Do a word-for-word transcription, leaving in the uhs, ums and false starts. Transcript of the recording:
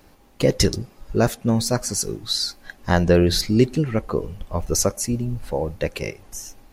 Kettle left no successors, and there is little record of the succeeding for decades.